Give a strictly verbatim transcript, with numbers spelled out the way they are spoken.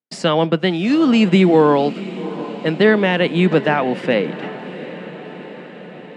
someone, but then you leave the world and they're mad at you, but that will fade.